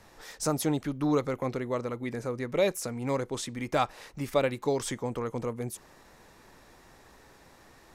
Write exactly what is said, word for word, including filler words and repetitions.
Sanzioni più dure per quanto riguarda la guida in stato di ebbrezza, minore possibilità di fare ricorsi contro le contravvenzioni